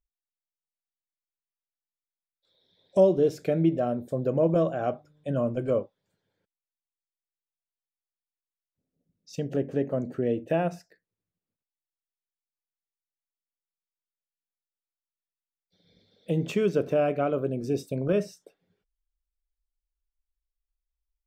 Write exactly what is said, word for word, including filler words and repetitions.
All this can be done from the mobile app and on the go. Simply click on Create Task, and choose a tag out of an existing list,